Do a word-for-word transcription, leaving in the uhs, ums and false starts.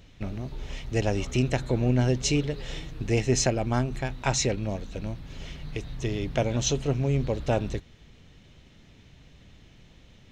¿no? De las distintas comunas de Chile, desde Salamanca hacia el norte, ¿no? Este, para nosotros es muy importante.